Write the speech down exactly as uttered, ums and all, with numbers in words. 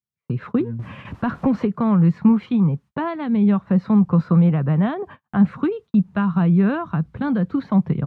les fruits. Par conséquent, le smoothie n'est pas la meilleure façon de consommer la banane, un fruit qui par ailleurs a plein d'atouts santé.